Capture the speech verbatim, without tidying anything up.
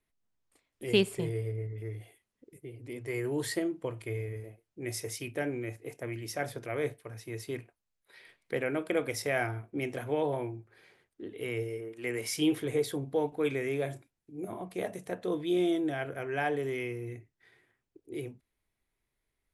Sí, sí. este, eh, de- deducen porque necesitan es- estabilizarse otra vez, por así decirlo. Pero no creo que sea, mientras vos eh, le desinfles eso un poco y le digas, no, quédate, está todo bien, ha- hablale de, eh,